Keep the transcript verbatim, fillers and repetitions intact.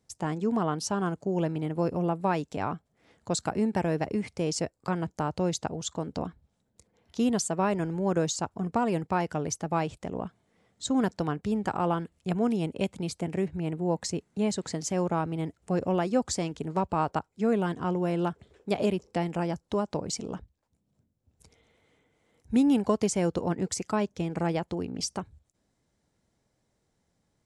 Itsestään Jumalan sanan kuuleminen voi olla vaikeaa, koska ympäröivä yhteisö kannattaa toista uskontoa. Kiinassa vainon muodoissa on paljon paikallista vaihtelua. Suunnattoman pinta-alan ja monien etnisten ryhmien vuoksi Jeesuksen seuraaminen voi olla jokseenkin vapaata joillain alueilla ja erittäin rajattua toisilla. Mingin kotiseutu on yksi kaikkein rajatuimmista.